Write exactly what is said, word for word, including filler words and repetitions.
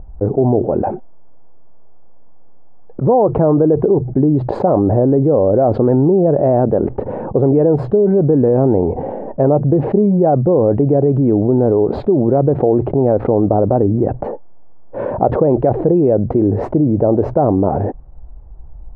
och mål. Vad kan väl ett upplyst samhälle göra som är mer ädelt och som ger en större belöning än att befria bördiga regioner och stora befolkningar från barbariet? Att skänka fred till stridande stammar,